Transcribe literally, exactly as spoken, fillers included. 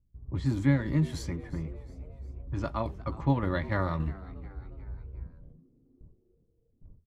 which is very interesting to me. There's a, a quote right here, um,